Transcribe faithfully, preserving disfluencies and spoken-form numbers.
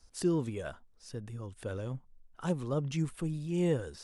"Sylvia," said the old fellow, "I've loved you for years.